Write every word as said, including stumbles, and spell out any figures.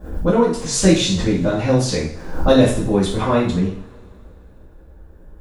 When I went to the station to meet Van Helsing, I left the boys behind me.